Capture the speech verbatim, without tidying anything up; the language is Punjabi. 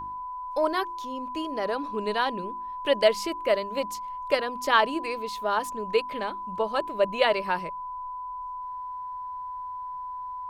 ਉਨ੍ਹਾਂ ਕੀਮਤੀ ਨਰਮ ਹੁਨਰਾਂ ਨੂੰ ਪ੍ਰਦਰਸ਼ਿਤ ਕਰਨ ਵਿੱਚ ਕਰਮਚਾਰੀ ਦੇ ਵਿਸ਼ਵਾਸ ਨੂੰ ਦੇਖਣਾ ਬਹੁਤ ਵਧੀਆ ਰਿਹਾ ਹੈ।